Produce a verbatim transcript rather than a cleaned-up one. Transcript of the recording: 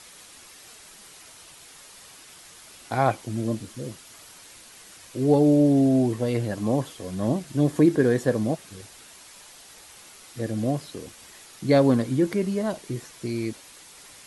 Ah, es muy buen paseo. Wow, es hermoso, ¿no? No fui, pero es hermoso. Hermoso. Ya, bueno, y yo quería, este,